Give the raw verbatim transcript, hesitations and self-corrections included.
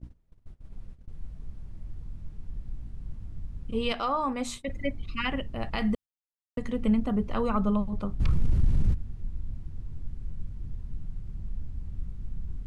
هي اه مش فكرة حرق قد فكرة ان انت بتقوي عضلاتك.